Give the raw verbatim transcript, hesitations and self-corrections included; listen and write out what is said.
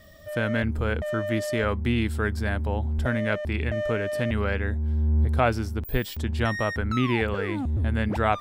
F E M input for V C O B, for example, turning up the input attenuator, it causes the pitch to jump up immediately and then drop